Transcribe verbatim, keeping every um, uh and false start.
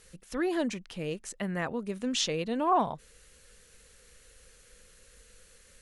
three hundred cakes, and that will give them shade and all.